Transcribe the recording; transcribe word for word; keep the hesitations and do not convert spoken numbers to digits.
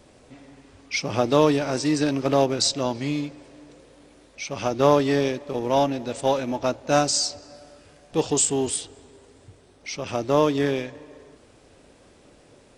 شهدای عزیز انقلاب اسلامی، شهدای دوران دفاع مقدس، به خصوص شهدای